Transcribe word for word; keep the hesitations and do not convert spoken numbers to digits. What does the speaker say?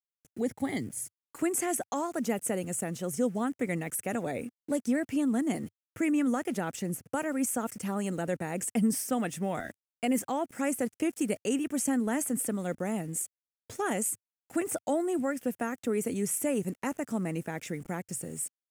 with Quince. Quince has all the jet-setting essentials you'll want for your next getaway, like European linen, premium luggage options, buttery soft Italian leather bags, and so much more. And is all priced at fifty to eighty percent less than similar brands. Plus, Quince only works with factories that use safe and ethical manufacturing practices.